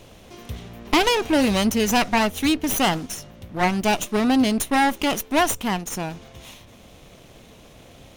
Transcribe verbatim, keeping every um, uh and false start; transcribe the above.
Unemployment is up by three percent. One Dutch woman in twelve gets breast cancer.